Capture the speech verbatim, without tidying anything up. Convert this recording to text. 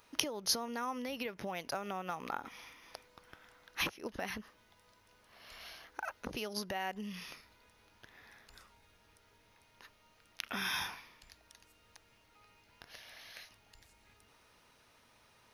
killed, so now I'm negative points. Oh no, no, I'm not. I feel bad. It feels bad.